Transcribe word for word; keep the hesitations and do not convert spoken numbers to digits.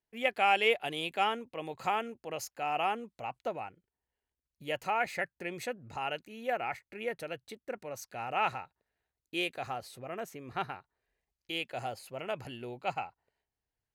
कार्यकाले अनेकान् प्रमुखान् पुरस्कारान् प्राप्तवान्, यथा षड्त्रिंशत् भारतीयराष्ट्रियचलच्चित्रपुरस्काराः, एकः स्वर्णसिंहः, एकः स्वर्णभल्लूकः,